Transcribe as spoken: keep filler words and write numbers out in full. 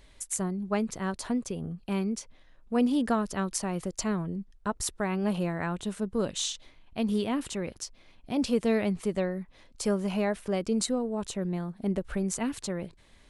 Sun went out hunting, and, when he got outside the town, up sprang a hare out of a bush, and he after it, and hither and thither, till the hare fled into a water-mill, and the prince after it.